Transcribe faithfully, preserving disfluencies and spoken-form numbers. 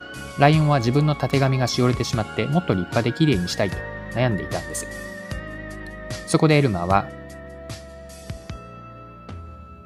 ライオンは自分のたてがみがしおれてしまってもっと立派できれいにしたいと悩んでいたんです。そこでエルマーは、